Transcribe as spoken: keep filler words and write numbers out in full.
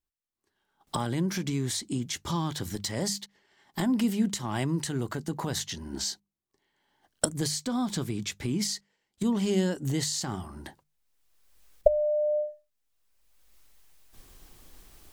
I'll introduce each part of the test and give you time to look at the questions. At the start of each piece, you'll hear this sound.